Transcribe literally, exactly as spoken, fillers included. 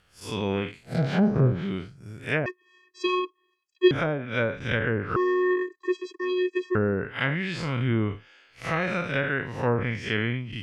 Yeah. I'm just someone who tries out every before Thanksgiving.